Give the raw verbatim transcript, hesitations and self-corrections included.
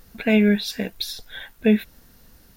Play receipts, both